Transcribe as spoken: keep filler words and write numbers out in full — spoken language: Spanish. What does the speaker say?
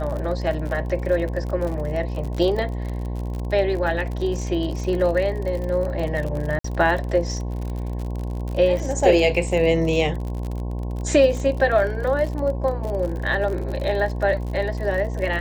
no, no sé, el mate creo yo que es como muy de Argentina, pero igual aquí sí, sí lo venden, ¿no? En algunas partes. Este, no sabía que se vendía. Sí, sí, pero no es muy común. A lo, en, las, en las ciudades grandes